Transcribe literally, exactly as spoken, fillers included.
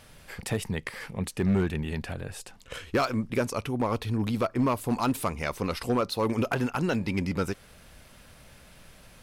Technik und dem Müll, den die hinterlässt. Ja, die ganze atomare Technologie war immer vom Anfang her, von der Stromerzeugung und all den anderen Dingen, die man sich